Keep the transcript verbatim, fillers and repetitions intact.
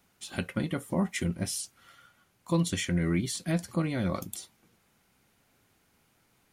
had made a fortune as concessionaires at Coney Island.